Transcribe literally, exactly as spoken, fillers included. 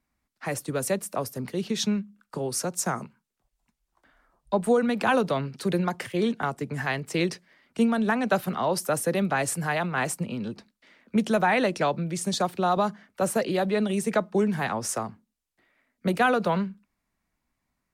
heißt übersetzt aus dem Griechischen großer Zahn. Obwohl Megalodon zu den makrelenartigen Haien zählt, ging man lange davon aus, dass er dem weißen Hai am meisten ähnelt. Mittlerweile glauben Wissenschaftler aber, dass er eher wie ein riesiger Bullenhai aussah. Megalodon